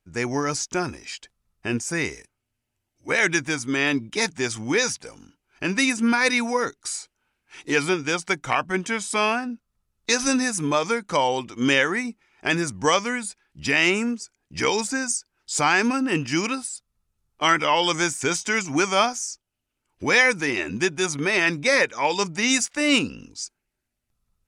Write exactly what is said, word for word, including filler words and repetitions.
they were astonished, and said, "Where did this man get this wisdom and these mighty works? Isn't this the carpenter's son? Isn't his mother called Mary, and his brothers James, Joseph, Simon, and Judas? Aren't all of his sisters with us? Where then did this man get all of these things?"